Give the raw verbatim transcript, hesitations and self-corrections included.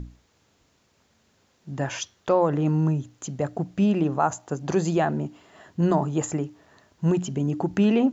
да что ли мы тебя купили вас то с друзьями но если мы тебя не купили